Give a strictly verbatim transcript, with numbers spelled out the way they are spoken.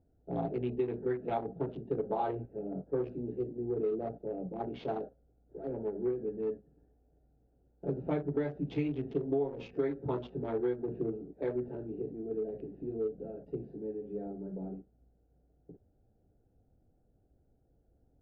Uh, and he did a great job of punching to the body. Uh, first, he was hitting me with a left uh, body shot right on my rib, and then as the fight progressed, he changed it to more of a straight punch to my rib, which was every time he hit me with it, I can feel it uh, take some energy out of my body.